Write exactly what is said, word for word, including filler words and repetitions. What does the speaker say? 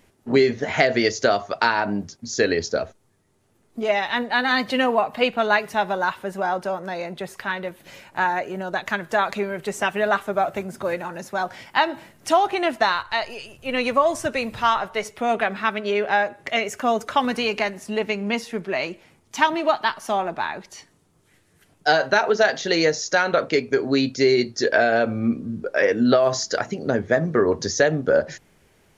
with heavier stuff and sillier stuff. Yeah, and, and I, do you know what? People like to have a laugh as well, don't they? And just kind of, uh, you know, that kind of dark humour of just having a laugh about things going on as well. Um, talking of that, uh, you, you know, you've also been part of this programme, haven't you? Uh, it's called Comedy Against Living Miserably. Tell me what that's all about. Uh, that was actually a stand-up gig that we did um, last, I think, November or December.